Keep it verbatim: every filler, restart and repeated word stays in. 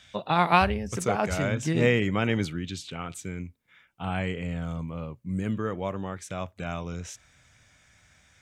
our audience What's about up, guys? you. Get hey, my name is Regis Johnson. I am a member at Watermark South Dallas.